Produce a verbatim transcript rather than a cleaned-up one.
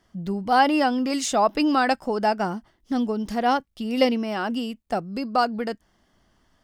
ದುಬಾರಿ ಅಂಗ್ಡಿಲ್ ಷಾಪಿಂಗ್ ಮಾಡಕ್ ಹೋದಾಗ ನಂಗೊಂಥರ ಕೀಳರಿಮೆ ಆಗಿ ತಬ್ಬಿಬ್ಬಾಗ್ಬಿಡತ್.